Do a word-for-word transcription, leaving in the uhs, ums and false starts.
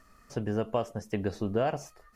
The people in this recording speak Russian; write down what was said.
безопасности государств